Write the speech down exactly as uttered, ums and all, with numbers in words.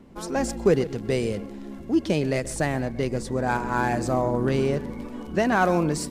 Let's quit it to bed. We can't let Santa dig us with our eyes all red. Then out on the